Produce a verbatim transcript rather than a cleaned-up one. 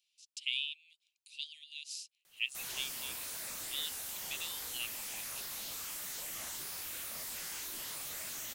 tame, colorless, hesitating, non-committal language.